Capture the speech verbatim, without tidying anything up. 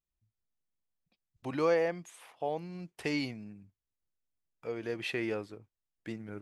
Bloemfontein. Öyle bir şey yazıyor. Bilmiyorum.